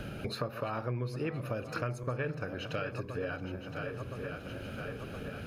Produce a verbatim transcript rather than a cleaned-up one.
Das Verfahren muss ebenfalls transparenter gestaltet werden.